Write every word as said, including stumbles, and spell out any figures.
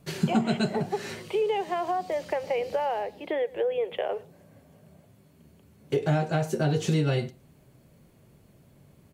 Yeah. Do you know how hard those campaigns are? You did a brilliant job. It, I, I, I literally, like,